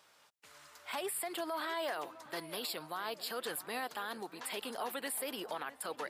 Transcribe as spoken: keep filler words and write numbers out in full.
Hey Central Ohio! The nationwide Children's Marathon will be taking over the city on October